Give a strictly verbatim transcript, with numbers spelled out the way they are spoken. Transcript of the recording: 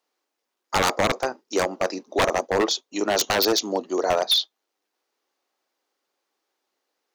A la porta hi ha un petit guardapols i unes bases motllurades.